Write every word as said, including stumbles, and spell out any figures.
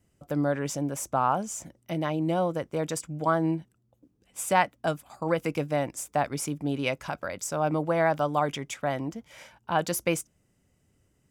the murders in the spas, and I know that they're just one set of horrific events that received media coverage. So I'm aware of a larger trend, uh, just based